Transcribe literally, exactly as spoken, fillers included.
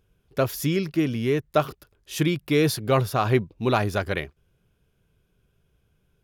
تفصیل کے لیے تخت شری کیسھ گڑھ صاحب ملاحظہ کریں۔